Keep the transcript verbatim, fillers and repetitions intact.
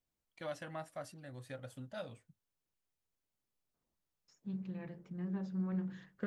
que va a ser más fácil negociar resultados. Sí, claro, tienes razón. Bueno,